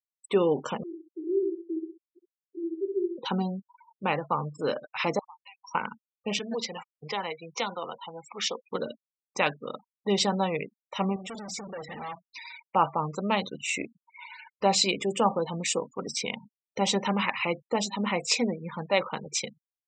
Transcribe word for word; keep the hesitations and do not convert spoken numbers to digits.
就可能他们买的房子还在还贷款，但是目前的房价呢已经降到了他们付首付的价格，那相当于他们就算现在想要把房子卖出去，但是也就赚回他们首付的钱，但是他们还还但是他们还欠着银行贷款的钱，